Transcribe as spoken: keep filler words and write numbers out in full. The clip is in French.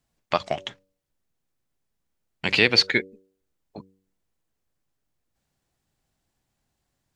par contre. Ok, parce que